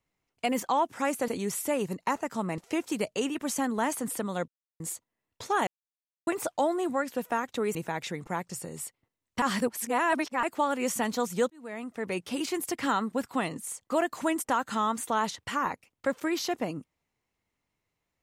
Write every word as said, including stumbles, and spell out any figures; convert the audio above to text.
And is all priced at that you save an ethical man fifty to eighty percent less than similar brands. Plus, Quince only works with factories manufacturing practices. High-quality essentials you'll be wearing for vacations to come with Quince. Go to quince.com slash pack for free shipping.